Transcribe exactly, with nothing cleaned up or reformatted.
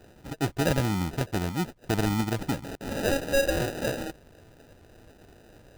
Esperan el mensaje de bus sobre inmigración.